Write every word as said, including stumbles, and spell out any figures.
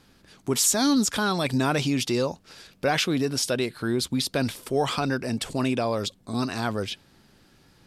which sounds kind of like not a huge deal, but actually we did the study at Cruise. We spend four hundred twenty dollars on average